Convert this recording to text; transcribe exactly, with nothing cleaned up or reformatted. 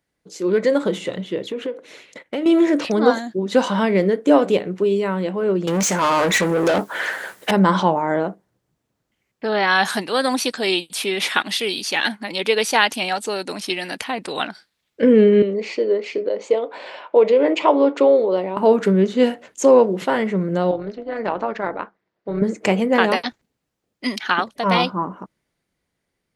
其实我觉得真的很玄学，就是，哎，明明是同一个湖，就好像人的调点不一样，也会有影响什么的，还蛮好玩的。对啊，很多东西可以去尝试一下，感觉这个夏天要做的东西真的太多了。嗯，是的，是的，行，我这边差不多中午了，然后准备去做个午饭什么的，我们就先聊到这儿吧，我们改天再聊。好的，嗯，好，拜拜。好好好。